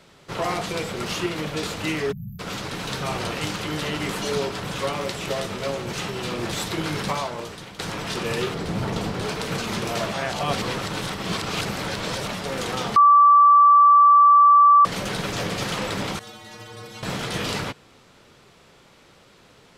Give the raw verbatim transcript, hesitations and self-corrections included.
Process of machining this gear on an eighteen eighty-four Rollins sharp milling machine under steam power today. Uh, I hover.